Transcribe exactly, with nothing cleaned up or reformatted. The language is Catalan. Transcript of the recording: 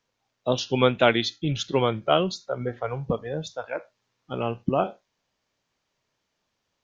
Els comentaris instrumentals també fan un paper destacat en el pla.